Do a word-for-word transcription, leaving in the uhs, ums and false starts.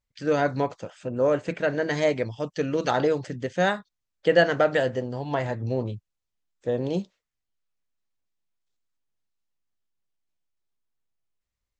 ابتدوا يهاجموا اكتر، فاللي هو الفكره ان انا هاجم احط اللود عليهم في الدفاع، كده انا ببعد ان هم يهاجموني. فاهمني؟